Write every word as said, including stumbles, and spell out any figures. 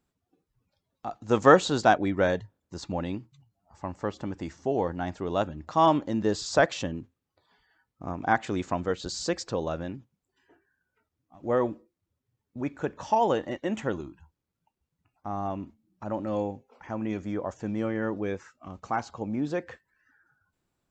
Uh, the verses that we read this morning from First Timothy four, nine through eleven, come in this section, um, actually from verses six to eleven, where we could call it an interlude. Um, I don't know how many of you are familiar with uh, classical music.